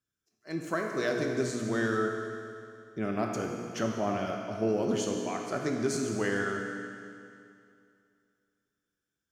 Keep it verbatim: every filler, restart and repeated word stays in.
And frankly, I think this is where, you know, not to jump on a, a whole other soapbox, I think this is where